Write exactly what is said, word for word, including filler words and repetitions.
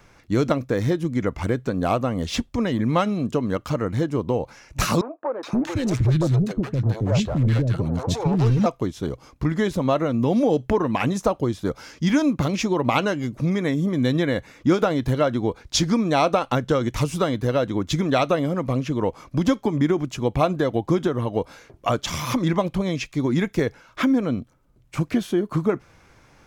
여당 때 해주기를 바랬던 야당의 십분의 일만 좀 역할을 해줘도 다음번에 당번에 정책을 되고 있지 않을까. 저는 지금 업보를 쌓고 있어요. 불교에서 말하는 너무 업보를 많이 쌓고 있어요. 이런 방식으로 만약에 국민의힘이 내년에 여당이 돼가지고 지금 야당, 아 저기 다수당이 돼가지고 지금 야당이 하는 방식으로 무조건 밀어붙이고 반대하고 거절을 하고 아, 참 일방통행시키고 이렇게 하면은 좋겠어요? 그걸